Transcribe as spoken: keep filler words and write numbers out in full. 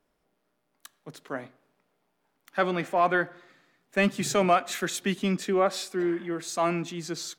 Let's pray. Heavenly Father, thank you so much for speaking to us through your Son, Jesus